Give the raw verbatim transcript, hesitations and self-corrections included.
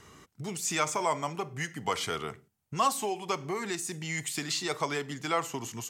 Bu siyasal anlamda büyük bir başarı. Nasıl oldu da böylesi bir yükselişi yakalayabildiler sorusunu